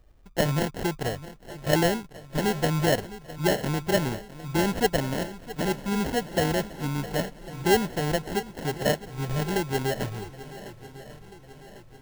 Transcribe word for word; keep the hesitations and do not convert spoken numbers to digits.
नक्षत्र हलन आणि बंजर या अनुक्रमे दोनशे पन्नास आणि तीनशे चौरस किमीच्या दोन संरक्षित क्षेत्रात विभागले गेले आहे.